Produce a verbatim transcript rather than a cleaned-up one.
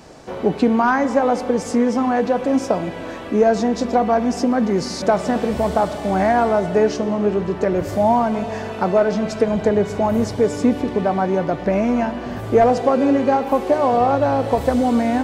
O que mais elas precisam é de atenção. E a gente trabalha em cima disso. Está sempre em contato com elas, deixa o número do telefone. Agora a gente tem um telefone específico da Maria da Penha. E elas podem ligar a qualquer hora, a qualquer momento.